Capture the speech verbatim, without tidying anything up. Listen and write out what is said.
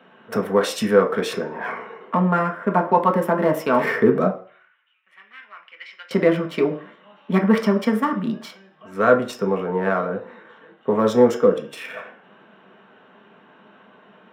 To właściwe określenie. On ma chyba kłopoty z agresją. Chyba? Zamarłam, kiedy się do ciebie rzucił. Jakby chciał cię zabić. Zabić to może nie, ale poważnie uszkodzić.